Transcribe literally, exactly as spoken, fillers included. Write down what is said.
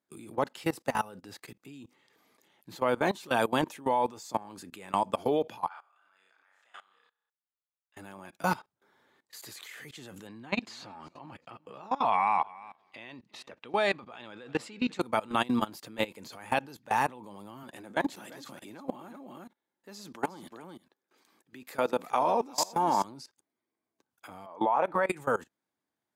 what Kiss ballad this could be. And so eventually I went through all the songs again, all the whole pile, and I went, ah, it's this Creatures of the Night song. Oh my, ah, and stepped away. But anyway, the, the C D took about nine months to make, and so I had this battle going on, and eventually I just went, you know what, you know what? This is brilliant, brilliant, because of all the songs, uh, a lot of great versions.